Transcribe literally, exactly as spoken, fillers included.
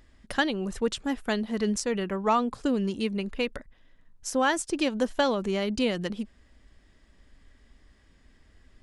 cunning with which my friend had inserted a wrong clue in the evening paper, so as to give the fellow the idea that he